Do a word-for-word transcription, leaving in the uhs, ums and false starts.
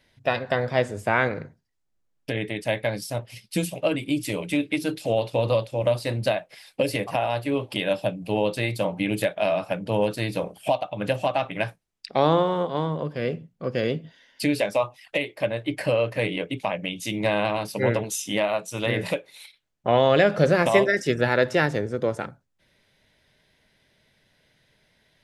刚刚开始上。对对，才刚上，就从二零一九就一直拖拖到拖到现在，而且他就给了很多这一种，比如讲呃很多这一种画大，我们叫画大饼啦，哦哦，OK OK。就是想说，哎，可能一颗可以有一百美金啊，什么东嗯西啊之类嗯。的，哦，那可是它然后现在其实它的价钱是多少？